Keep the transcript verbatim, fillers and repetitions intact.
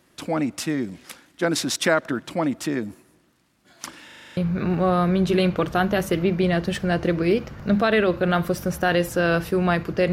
twenty-two. Genesis chapter twenty-two. Mingile importante, a servit bine atunci când a trebuit. Îmi pare rău că n-am fost în stare să fiu mai puternic